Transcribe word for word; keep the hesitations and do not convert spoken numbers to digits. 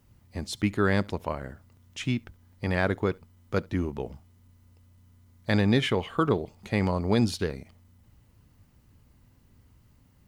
and speaker amplifier, cheap, inadequate, but doable. An initial hurdle came on Wednesday.